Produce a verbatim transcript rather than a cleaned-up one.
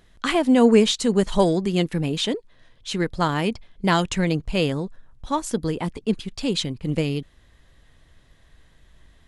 "I have no wish to withhold the information," she replied, now turning pale, possibly at the imputation conveyed.